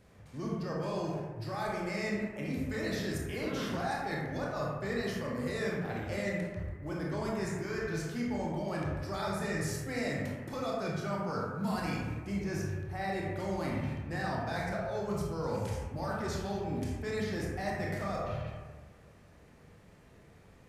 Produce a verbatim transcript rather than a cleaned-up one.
Luke Jarbeau driving in, and he finishes in traffic. What a finish from him. And when the going gets good, just keep on going. Drives in, spin, put up the jumper, money. He just had it going. Now, back to Owensboro. Marcus Holton finishes at the cup.